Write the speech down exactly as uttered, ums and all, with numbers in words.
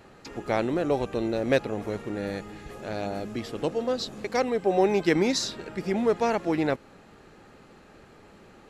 που κάνουμε λόγω των μέτρων που έχουν ε, μπει στον τόπο μας. Κάνουμε υπομονή κι εμείς, επιθυμούμε πάρα πολύ να